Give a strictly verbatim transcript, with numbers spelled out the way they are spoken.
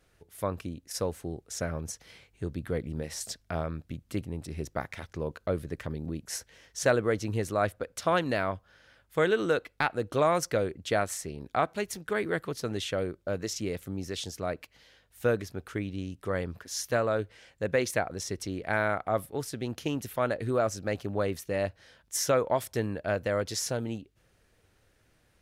funky, soulful sounds. He'll be greatly missed. Um, be digging into his back catalogue over the coming weeks, celebrating his life. But time now for a little look at the Glasgow jazz scene. I played some great records on the show uh, this year from musicians like Fergus McCready, Graham Costello. They're based out of the city. Uh, I've also been keen to find out who else is making waves there. So often uh, there are just so many